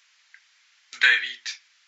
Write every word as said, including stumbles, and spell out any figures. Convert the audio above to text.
Давид